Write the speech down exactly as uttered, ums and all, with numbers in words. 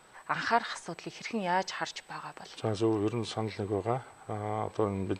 анхаарах асуудлыг хэрхэн яаж харж байгаа бол? За зөв, ер нь санал нэг байгаа. Аа одоо бид